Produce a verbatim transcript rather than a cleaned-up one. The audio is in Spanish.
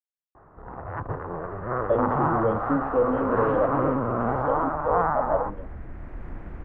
En su juventud fue miembro de la Juventud Socialista de Cataluña.